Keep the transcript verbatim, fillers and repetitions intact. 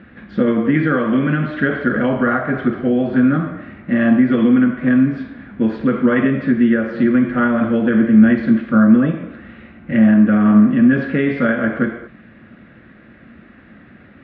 So these are aluminum strips, they're L brackets with holes in them, and these aluminum pins will slip right into the uh, ceiling tile and hold everything nice and firmly. And um, in this case I, I put